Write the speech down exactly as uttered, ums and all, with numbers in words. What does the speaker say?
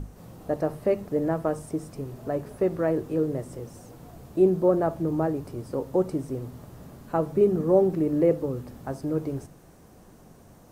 that affect the nervous system, like febrile illnesses, inborn abnormalities, or autism, have been wrongly labeled as nodding.